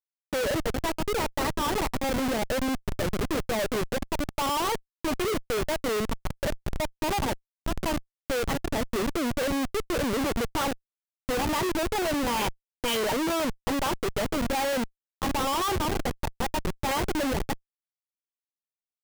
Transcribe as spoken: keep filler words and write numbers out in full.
Thì em cũng có thấy là đã nói là à, bây giờ em tự nghỉ việc rồi thì em không có như cái việc đó thì em có rất là khó khăn, thì anh có thể chuyển tiền cho em trước khi em nghỉ việc được không? Thì anh nói với các em là ngày lãnh lương anh đó sẽ trả tiền cho em, anh đó nói là